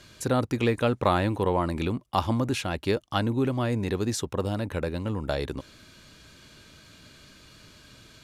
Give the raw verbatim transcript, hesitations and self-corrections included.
മത്സരാർത്ഥികളേക്കാൾ പ്രായം കുറവാണെങ്കിലും അഹമ്മദ് ഷായ്ക്ക് അനുകൂലമായ നിരവധി സുപ്രധാന ഘടകങ്ങൾ ഉണ്ടായിരുന്നു.